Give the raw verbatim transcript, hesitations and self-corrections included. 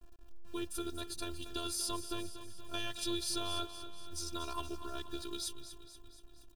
wait for the next time he does something. I actually saw, this is not a humble brag because it was